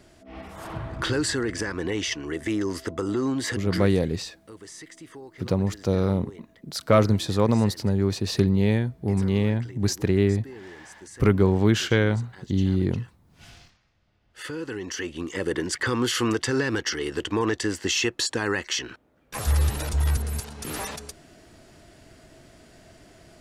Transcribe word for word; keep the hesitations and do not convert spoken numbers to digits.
уже боялись, потому что с каждым сезоном он становился сильнее, умнее, быстрее, прыгал выше и... Further intriguing evidence comes from the telemetry that monitors the ship's direction.